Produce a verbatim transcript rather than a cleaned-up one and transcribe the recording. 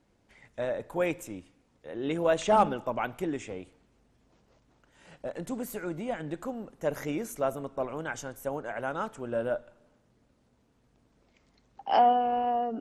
آه كويتي اللي هو شامل طبعا كل شيء. آه انتم بالسعوديه عندكم ترخيص لازم تطلعونه عشان تسوون اعلانات ولا لا؟ آه